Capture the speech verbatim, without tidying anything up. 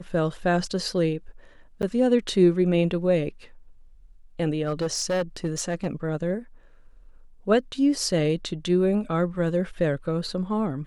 fell fast asleep, but the other two remained awake. And the eldest said to the second brother, "What do you say to doing our brother Ferko some harm?"